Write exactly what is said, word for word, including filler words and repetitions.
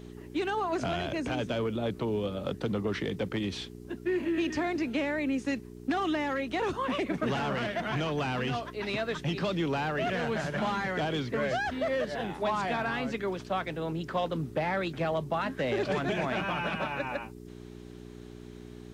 You know what was funny? Because uh, Pat, I would like to uh, to negotiate a peace. He turned to Gary and he said, "No, Larry, get away from Larry." Right, right. No, Larry. No, in the other speech, he called you Larry. There was fire. That is great. There was yeah. When Scott Einziger was talking to him, he called him Barry Galabate at one point.